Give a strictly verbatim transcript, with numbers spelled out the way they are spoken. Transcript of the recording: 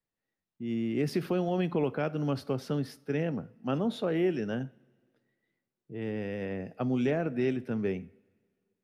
E esse foi um homem colocado numa situação extrema, mas não só ele, né? É, a mulher dele também.